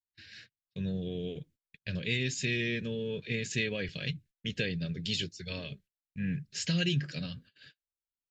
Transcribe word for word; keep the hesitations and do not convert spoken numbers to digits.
その、あの衛星の衛星 Wi-Fi みたいなの技術が、うん、スターリンクかな。